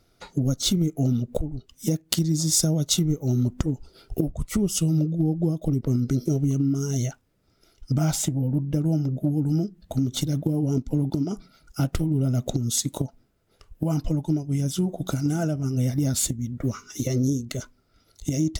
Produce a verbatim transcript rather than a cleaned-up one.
Wakibe omukulu yakkirizisa Wakibe omuto okukyusa omuguwa ogwakolebwa mu binnya bya Maaya. Baasiba oludda lw'omuguwa olumu ku mukira gwa Wampologoma ate olulala ku nsiko. Wampologoma bwe yazuukuka n'alaba nga yali asibiddwa yanyiiga. Yayita